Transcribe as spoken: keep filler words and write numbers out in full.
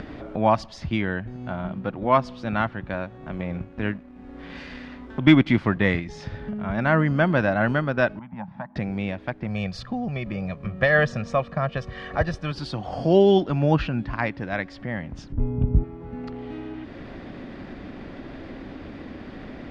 wasps here, uh, but wasps in Africa, I mean, they're they'll be with you for days. Uh, and I remember that. I remember that really affecting me, affecting me in school, me being embarrassed and self-conscious. I just, there was just a whole emotion tied to that experience.